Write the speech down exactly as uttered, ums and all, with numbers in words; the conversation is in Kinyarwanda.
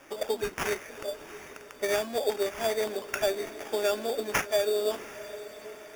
uko bigiramo uruhare mukabikuramo umusaruro